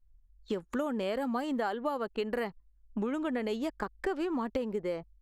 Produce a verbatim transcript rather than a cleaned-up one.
எவ்ளோ நேரமா இந்த அல்வாவை கிண்டுறேன், முழுங்குன நெய்ய கக்கவே மாட்டேங்குதே.